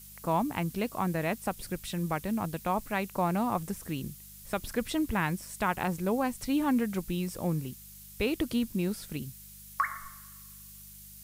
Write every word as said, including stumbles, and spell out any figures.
com and click on the red subscription button on the top right corner of the screen. Subscription plans start as low as three hundred rupees only. Pay to keep news free.